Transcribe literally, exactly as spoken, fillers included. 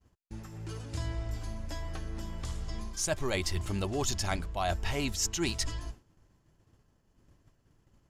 Separated from the water tank by a paved street,